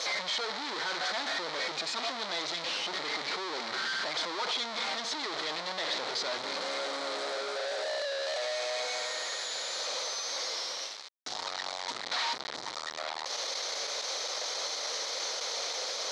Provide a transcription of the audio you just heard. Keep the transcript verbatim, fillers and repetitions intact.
and show you how to transform it into something amazing with liquid cooling. Thanks for watching, and see you again in the next episode.